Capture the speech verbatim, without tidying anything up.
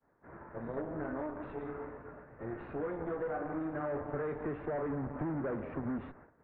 Como una noche, el sueño de la mina ofrece su aventura y su misterio.